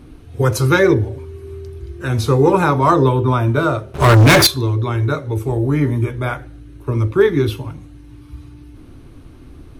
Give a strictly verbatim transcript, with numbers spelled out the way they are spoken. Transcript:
what's available. And so we'll have our load lined up, our next load lined up before we even get back from the previous one.